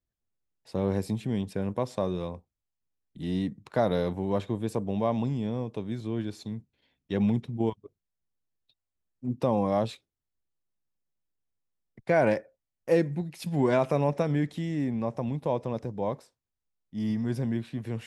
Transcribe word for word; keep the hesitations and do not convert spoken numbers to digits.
Saiu recentemente, saiu ano passado ela. E, cara, eu vou, acho que eu vou ver essa bomba amanhã, ou talvez hoje, assim. E é muito boa. Então, eu acho. Cara, é porque, tipo, ela tá nota meio que. Nota muito alta no Letterboxd. E meus amigos que viram